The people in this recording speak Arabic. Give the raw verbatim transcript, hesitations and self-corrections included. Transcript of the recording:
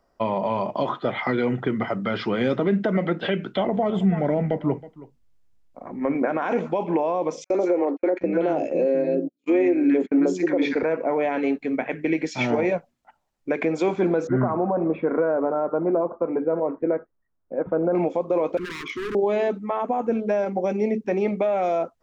اه اه، اكتر حاجه ممكن بحبها شويه. طب انت ما بتحب تعرف واحد اسمه مروان بابلو؟ م- انا عارف بابلو اه، بس انا زي ما قلت لك ان انا آه، ذوقي اللي في المزيكا مش الراب قوي يعني، يمكن بحب ليجاسي اه. شويه. لكن ذوقي في المزيكا امم. عموما مش الراب، انا بميل اكتر لزي ما قلت لك، آه، فنان المفضل هو تامر عاشور، ومع بعض المغنيين التانيين بقى